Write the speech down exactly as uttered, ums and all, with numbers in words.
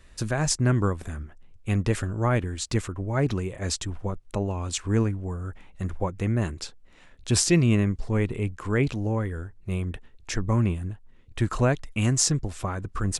A vast number of them, and different writers differed widely as to what the laws really were and what they meant. Justinian employed a great lawyer named Tribonian to collect and simplify the principles